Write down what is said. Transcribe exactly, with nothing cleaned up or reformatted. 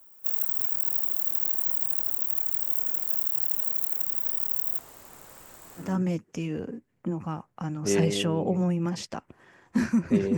ダメっていうのが、あの、最初思いました。え